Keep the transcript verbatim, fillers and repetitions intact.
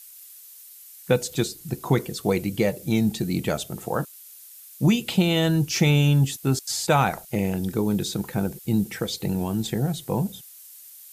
That's just the quickest way to get into the adjustment for it. We can change the style and go into some kind of interesting ones here, I suppose.